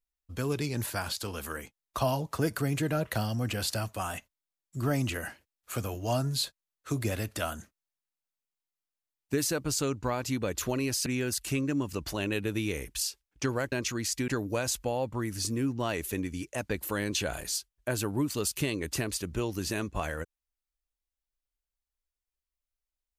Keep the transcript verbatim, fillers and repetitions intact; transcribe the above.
Ability and fast delivery. Call, click Grainger dot com, or just stop by. Grainger, for the ones who get it done. This episode brought to you by twentieth Studios' Kingdom of the Planet of the Apes. Direct entry studio Wes Ball breathes new life into the epic franchise as a ruthless king attempts to build his empire.